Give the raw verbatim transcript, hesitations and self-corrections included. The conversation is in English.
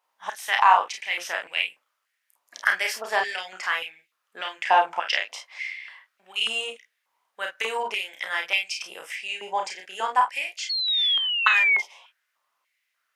had set out to play a certain way. And this was a long time, long-term project. We were building an identity of who we wanted to be on that pitch. And